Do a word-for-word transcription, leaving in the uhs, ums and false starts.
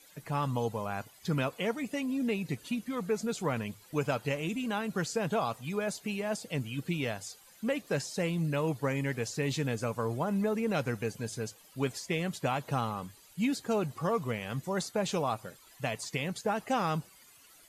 Com mobile app to mail everything you need to keep your business running with up to eighty-nine percent off U S P S and U P S. Make the same no-brainer decision as over one million other businesses with Stamps dot com. Use code PROGRAM for a special offer. That's Stamps dot com.